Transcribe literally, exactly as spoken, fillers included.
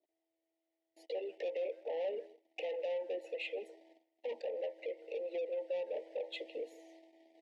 Still today, all candomblé sessions are conducted in Yoruba and Portuguese.